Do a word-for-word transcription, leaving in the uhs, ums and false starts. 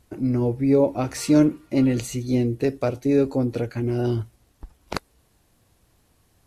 no vio acción en el siguiente partido contra Canadá.